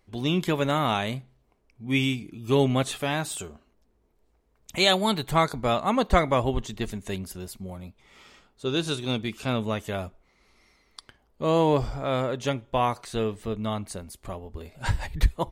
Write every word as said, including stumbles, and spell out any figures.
blink of an eye, we go much faster. Hey, I wanted to talk about, I'm going to talk about a whole bunch of different things this morning. So this is going to be kind of like a, oh, uh, a junk box of uh, nonsense, probably. I don't